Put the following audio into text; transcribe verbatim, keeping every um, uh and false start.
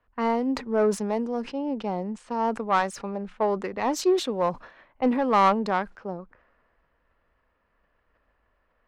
And Rosamond, looking again, saw the wise woman folded, as usual, in her long dark cloak.